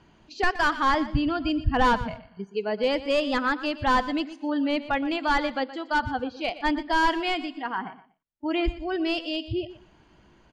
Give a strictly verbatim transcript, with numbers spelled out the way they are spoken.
शिक्षा का हाल दिनों दिन खराब है, जिसकी वजह से यहाँ के प्राथमिक स्कूल में पढ़ने वाले बच्चों का भविष्य अंधकार में दिख रहा है। पूरे स्कूल में एक ही